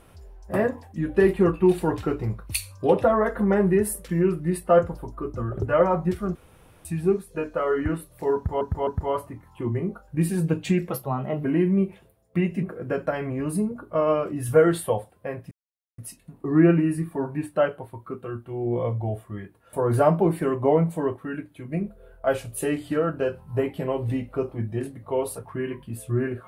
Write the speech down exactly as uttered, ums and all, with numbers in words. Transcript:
and you take your tool for cutting. What I recommend is to use this type of a cutter. There are different scissors that are used for, for, for plastic tubing. This is the cheapest one, and believe me, pitting that I'm using uh, is very soft, and it's really easy for this type of a cutter to uh, go through it. For example, if you're going for acrylic tubing, I should say here that they cannot be cut with this because acrylic is really